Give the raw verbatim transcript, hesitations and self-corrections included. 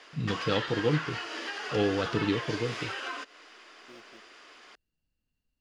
noqueado por golpe o aturdido por golpe.